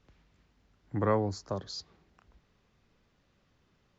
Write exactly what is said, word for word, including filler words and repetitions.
бравл старс